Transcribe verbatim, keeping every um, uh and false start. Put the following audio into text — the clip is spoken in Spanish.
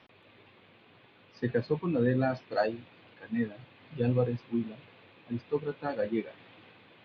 Se casó con Adela Astray Caneda y Álvarez Huila, aristócrata gallega.